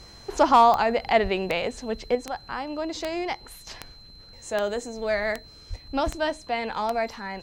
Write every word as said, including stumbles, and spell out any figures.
Next to haul are the editing bays, which is what I'm going to show you next. So this is where most of us spend all of our time